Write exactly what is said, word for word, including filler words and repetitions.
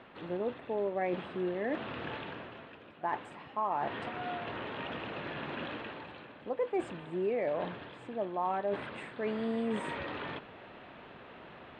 little pull right here. That's hot. Look at this view. See a lot of trees.